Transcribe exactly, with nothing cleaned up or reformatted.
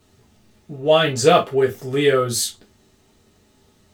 winds up with Leo's